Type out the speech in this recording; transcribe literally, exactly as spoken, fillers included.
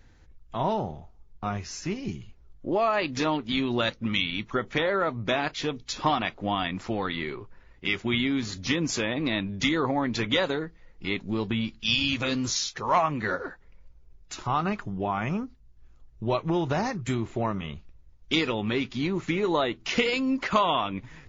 Oh, I see. Why don't you let me prepare a batch of tonic wine for you? If we use ginseng and deerhorn together, it will be even stronger. Tonic wine? What will that do for me? It'll make you feel like King Kong,